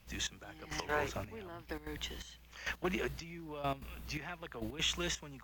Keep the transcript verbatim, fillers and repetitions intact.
do some backup yeah, vocals right. on the we album. We love the Rooches. What do you do? You um, do you have like a wish list when you